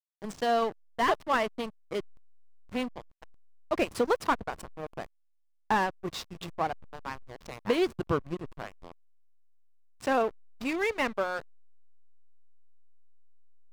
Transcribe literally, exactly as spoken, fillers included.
And so that's why I think it's painful. Okay, so let's talk about something real quick, uh, which you just brought up in my mind when you were saying that. Maybe it's the Bermuda Triangle. So, do you remember